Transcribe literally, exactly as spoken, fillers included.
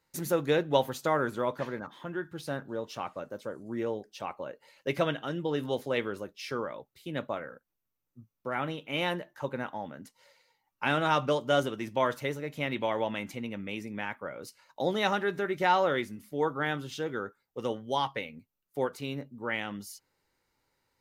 them so good? Well, for starters, they're all covered in one hundred percent real chocolate. That's right, real chocolate. They come in unbelievable flavors like churro, peanut butter, brownie, and coconut almond. I don't know how Built does it, but these bars taste like a candy bar while maintaining amazing macros. Only one hundred thirty calories and four grams of sugar with a whopping fourteen grams